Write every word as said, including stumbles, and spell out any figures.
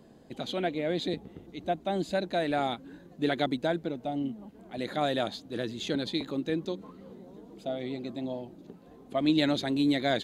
Esta zona que a veces está tan cerca de la, de la capital, pero tan alejada de las, de las decisiones. Así que contento, sabes bien que tengo familia no sanguínea acá.